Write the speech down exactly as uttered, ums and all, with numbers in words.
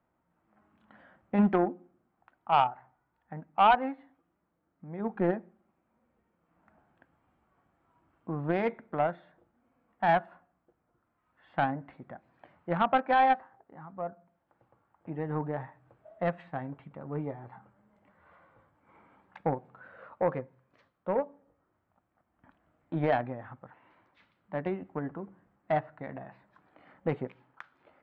into R, and R is mu k weight plus F sin theta. यहाँ पर क्या आया था, यहाँ पर इरेज हो गया है, F sin थीटा वही आया था। ओ, ओके तो ये आ गया यहाँ पर, that is equal to F के डैश। देखिए